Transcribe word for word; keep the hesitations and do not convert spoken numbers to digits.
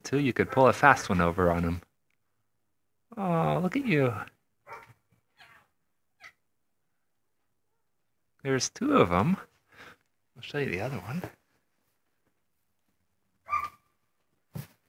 Till you could pull a fast one over on him. Oh, look at you. There's two of them. I'll show you the other one.